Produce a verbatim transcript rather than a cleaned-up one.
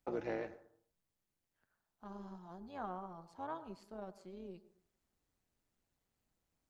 생각을 해. 아, 아니야. 사랑이 있어야지.